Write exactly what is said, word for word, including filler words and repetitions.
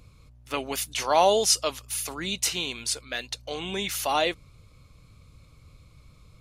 The withdrawals of three teams meant only five